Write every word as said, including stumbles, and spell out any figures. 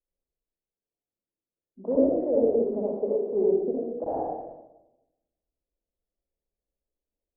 Green tree is connected to Pittsburgh.